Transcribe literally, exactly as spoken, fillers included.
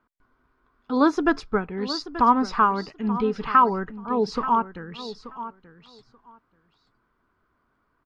Elizabeth's brothers, Elizabeth's Thomas brothers, Howard and Thomas David Howard, Howard are also authors. Also authors.